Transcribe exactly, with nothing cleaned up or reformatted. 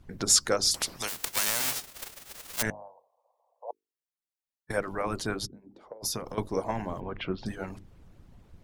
discussed their plans. And we had relatives in Tulsa, Oklahoma, which was even